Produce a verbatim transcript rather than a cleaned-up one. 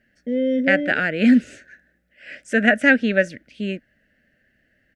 mm-hmm. at the audience. So that's how he was, he